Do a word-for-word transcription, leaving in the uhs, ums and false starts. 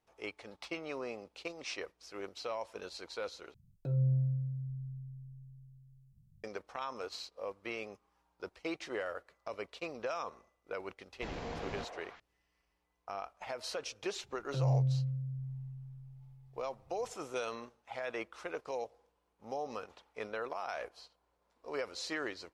a continuing kingship through himself and his successors. The promise of being the patriarch of a kingdom that would continue through history uh, have such disparate results. Well, both of them had a critical moment in their lives. Well, we have a series of